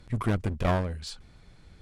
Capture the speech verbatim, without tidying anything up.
You grab the dollars.